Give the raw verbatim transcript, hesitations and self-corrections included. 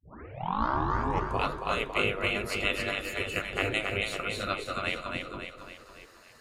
Will possibly be reinstated in the future pending resources available.